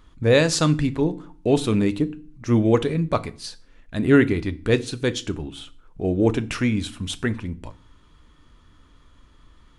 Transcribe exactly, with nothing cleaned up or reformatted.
There, some people, also naked, drew water in buckets and irrigated beds of vegetables or watered trees from sprinkling pots.